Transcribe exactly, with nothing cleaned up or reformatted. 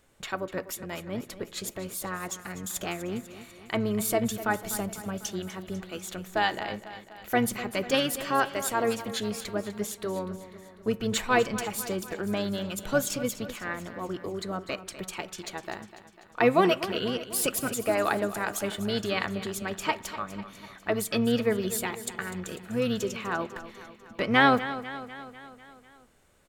travel books at the moment, which is both sad and scary. I mean, seventy-five percent of my team have been placed on furlough. Friends have had their days cut, their salaries reduced to weather the storm. We've been tried and tested, but remaining as positive as we can while we all do our bit to protect each other. Ironically, six months ago I logged out of social media and reduced my tech time. I was in need of a reset and it really did help. But now...